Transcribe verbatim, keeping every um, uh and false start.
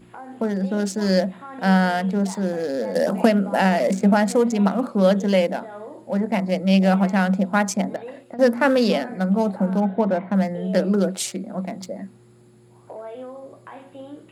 或者说是，呃，就是会呃，喜欢收集盲盒之类的，我就感觉那个好像挺花钱的，但是他们也能够从中获得他们的乐趣，我感觉。